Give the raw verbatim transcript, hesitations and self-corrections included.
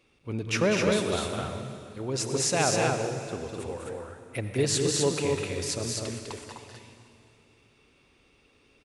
When the trail was found, there was the saddle to look for, and this was located with some difficulty.